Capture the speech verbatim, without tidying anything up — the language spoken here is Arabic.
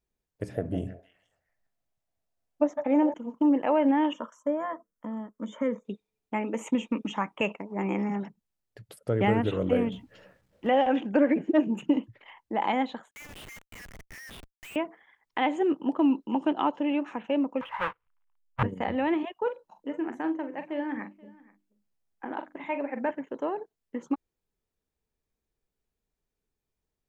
بتحبيه؟ بص، خلينا متفقين من الاول ان انا شخصيه آه، مش هيلثي. يعني بس مش مش عكاكه، يعني انا انت بتفطري يعني انا برجر ولا شخصيه مش. ايه؟ لا لا، مش الدرجه دي. لا، انا شخصيه. انا اساسا ممكن ممكن اقعد طول اليوم حرفيا ما اكلش حاجه. بس لو انا هاكل لازم استمتع بالاكل اللي انا هاكله. انا اكتر حاجه بحبها في الفطار السموذي.